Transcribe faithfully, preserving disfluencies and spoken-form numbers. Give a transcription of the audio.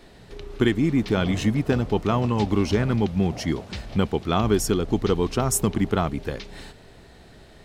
Preverite, ali živite na poplavno ogroženem območju. Na poplave se lahko pravočasno pripravite.